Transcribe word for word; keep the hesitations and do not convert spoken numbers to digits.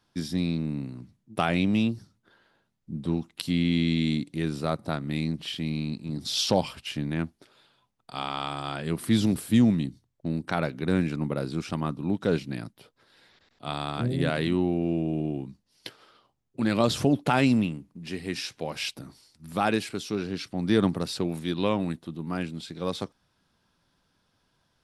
em timing do que exatamente em, em sorte, né? Ah, eu fiz um filme com um cara grande no Brasil chamado Lucas Neto. Ah, hum. E aí o, o negócio foi o timing de resposta. Várias pessoas responderam para ser o vilão e tudo mais, não sei o que lá, só